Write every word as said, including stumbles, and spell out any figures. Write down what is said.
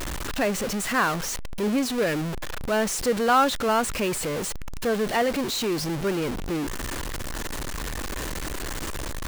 place at his house, in his room, where stood large glass cases filled with elegant shoes and brilliant boots.